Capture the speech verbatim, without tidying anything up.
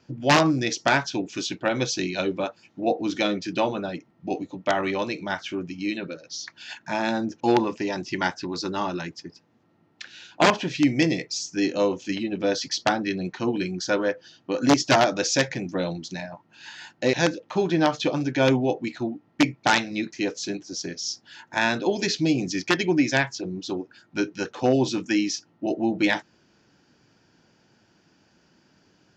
won this battle for supremacy over what was going to dominate what we call baryonic matter of the universe, and all of the antimatter was annihilated. After a few minutes the, of the universe expanding and cooling, so we're well, at least out of the second realms now, it had cooled enough to undergo what we call Big Bang nuclear synthesis. And all this means is getting all these atoms, or the, the cores of these, what will be atoms,